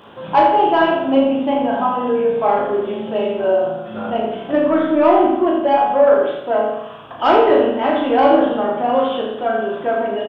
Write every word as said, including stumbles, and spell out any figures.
I think I maybe sang the hallelujah part when you sang the no. thing. And of course, we only put that verse, but I didn't, actually others in our fellowship started discovering that